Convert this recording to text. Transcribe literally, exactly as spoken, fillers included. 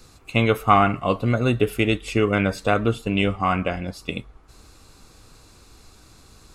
king of Han, ultimately defeated Chu and established the new Han dynasty.